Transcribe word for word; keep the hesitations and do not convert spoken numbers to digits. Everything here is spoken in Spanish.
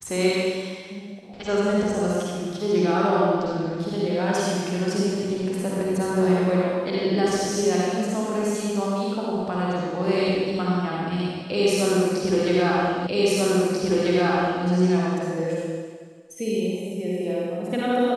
se esas metas a las que quiere llegar o a donde uno quiere llegar, sino que uno siempre tiene que estar pensando en, bueno, el, la sociedad que me está ofreciendo a mí como para yo poder imaginarme eso a lo que quiero llegar, eso a lo que quiero llegar, no sé si me va a entender. Sí, sí, sí, es cierto. Es que no todo